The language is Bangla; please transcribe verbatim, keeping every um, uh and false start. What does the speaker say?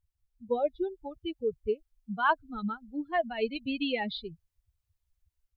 গর্জন করতে করতে বাঘ মামা গুহার বাইরে বেরিয়ে আসে।